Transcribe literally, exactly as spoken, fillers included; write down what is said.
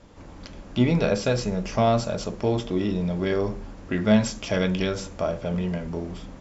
giving the assets in A trust as opposed to IT in A will prevents challenges by family members